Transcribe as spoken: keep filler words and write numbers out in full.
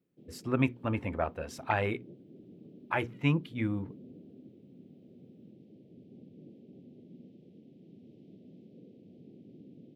So let me let me think about this. I I think you